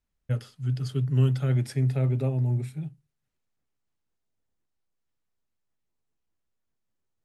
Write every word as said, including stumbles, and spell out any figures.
Ja, das wird, das wird neun Tage, zehn Tage dauern ungefähr.